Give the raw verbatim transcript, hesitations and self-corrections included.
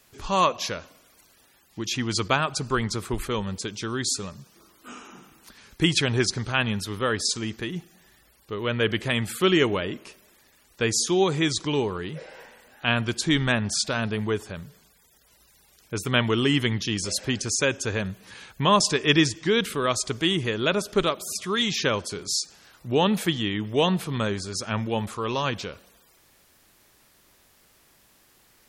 departure which he was about to bring to fulfillment at Jerusalem. Peter and his companions were very sleepy, but when they became fully awake, they saw his glory and the two men standing with him. As the men were leaving Jesus, Peter said to him, "Master, it is good for us to be here. Let us put up three shelters, one for you, one for Moses, and one for Elijah."